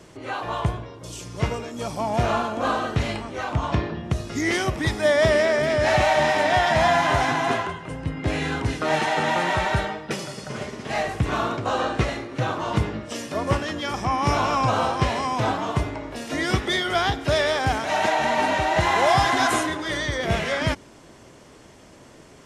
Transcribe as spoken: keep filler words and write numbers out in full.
Your home. Trouble in your home. Trouble in your home. He'll be there. He'll be there. When there's trouble in your home. Trouble in your home. He'll be right there. Oh, yes, he will. Yeah.